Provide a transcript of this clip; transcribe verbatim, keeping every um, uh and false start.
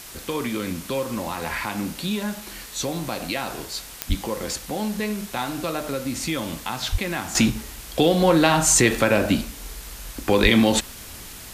en torno a la Hanukkía son variados y corresponden tanto a la tradición ashkenazi como la sefaradí. Podemos